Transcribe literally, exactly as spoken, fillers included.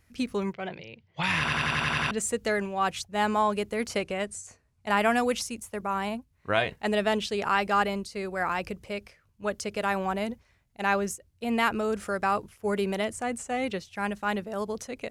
people in front of me. Wow. To sit there and watch them all get their tickets, and I don't know which seats they're buying. Right. And then eventually I got into where I could pick what ticket I wanted, and I was in that mode for about forty minutes, I'd say, just trying to find available tickets.